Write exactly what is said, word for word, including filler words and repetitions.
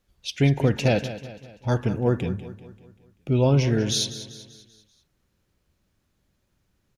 string quartet, harp and organ, Boulanger's